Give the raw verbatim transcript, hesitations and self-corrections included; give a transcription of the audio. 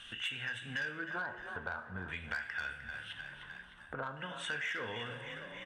that she has no regrets about moving back home. But I'm not so sure